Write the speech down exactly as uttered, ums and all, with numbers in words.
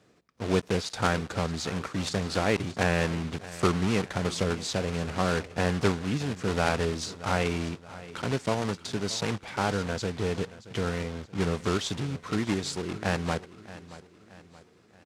with this time comes increased anxiety, and for me it kind of started setting in hard. And the reason for that is I kind of fell into the same pattern as I did during university previously, and my